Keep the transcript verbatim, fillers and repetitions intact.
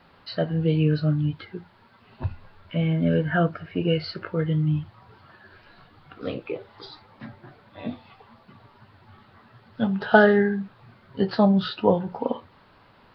seven videos on YouTube. And it would help if you guys supported me. Blankets. I'm tired. It's almost twelve o'clock.